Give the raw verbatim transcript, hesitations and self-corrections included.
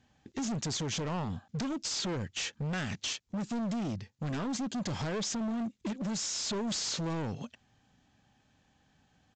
isn't to search at all. Don't search. Match with Indeed. When I was looking to hire someone, it was so slow.